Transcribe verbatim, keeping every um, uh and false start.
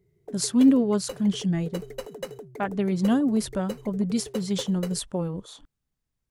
The swindle was consummated, but there is no whisper of the disposition of the spoils.